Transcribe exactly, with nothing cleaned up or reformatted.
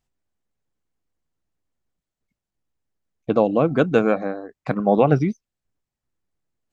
كده والله بجد، آه، كان الموضوع لذيذ.